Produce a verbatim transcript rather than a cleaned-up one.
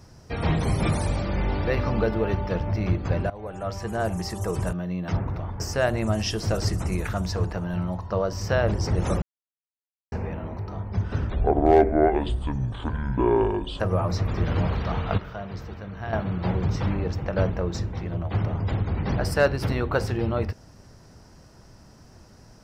إليكم جدول الترتيب. الأول الأرسنال ب ستة وثمانين نقطة، الثاني مانشستر سيتي خمسة وثمانين نقطة، والثالث ليفربول سبعين نقطة، الرابع أستون فيلا سبعة وستين نقطة، الخامس توتنهام هوتسبير ثلاثة وستين نقطة، السادس نيوكاسل يونايتد